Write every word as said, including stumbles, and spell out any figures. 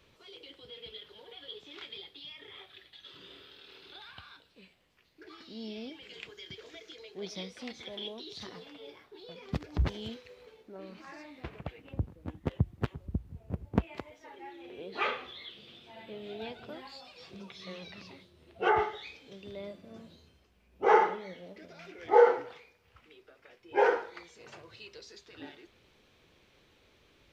¿Cuál es el poder de hablar como un adolescente de la Tierra? ¡Ah! Y... me dio el poder de convertirme en pues así podemos y vamos de muñecos que se van a casar y ledos. Mi papá tiene esos ojitos estelares.